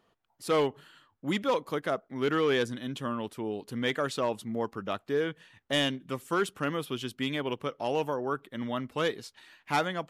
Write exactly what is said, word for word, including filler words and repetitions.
So we built ClickUp literally as an internal tool to make ourselves more productive. And the first premise was just being able to put all of our work in one place. Having a